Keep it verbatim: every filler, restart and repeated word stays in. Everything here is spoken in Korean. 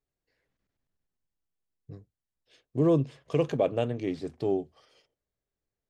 음. 물론 그렇게 만나는 게 이제 또